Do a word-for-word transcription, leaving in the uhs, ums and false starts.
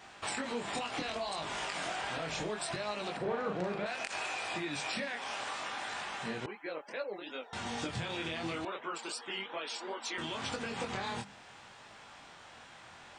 Struble fought that off. Now Schwartz down in the corner. Horvat is checked. And we've got a penalty. The, the penalty to Emler. What a burst of speed by Schwartz here. Looks to make the pass.